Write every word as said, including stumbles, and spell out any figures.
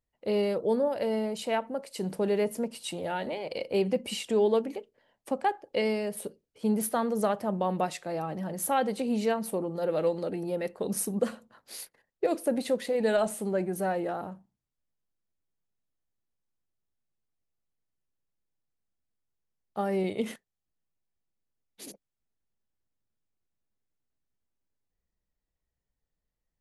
E, onu e, şey yapmak için, tolere etmek için yani e, evde pişiriyor olabilir. Fakat e, su- Hindistan'da zaten bambaşka yani. Hani sadece hijyen sorunları var onların yemek konusunda. Yoksa birçok şeyler aslında güzel ya. Ay.